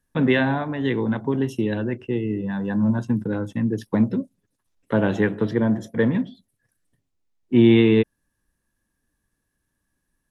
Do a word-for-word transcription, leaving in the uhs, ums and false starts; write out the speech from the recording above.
Un día me llegó una publicidad de que habían unas entradas en descuento para ciertos grandes premios